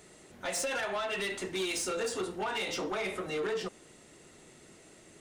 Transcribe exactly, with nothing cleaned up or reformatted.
I said I wanted it to be, so this was one inch away from the original.